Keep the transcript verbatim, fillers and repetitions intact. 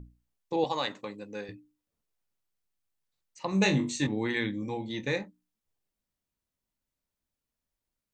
또 하나 더 있는데 삼백육십오 일 눈 오기 대